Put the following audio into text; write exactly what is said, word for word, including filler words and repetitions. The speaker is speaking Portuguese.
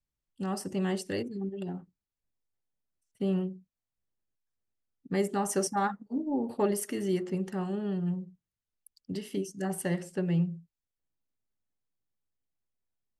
Nossa, tem mais de três anos já. Sim. Mas, nossa, eu só arrumo rolo esquisito, então difícil dar certo também.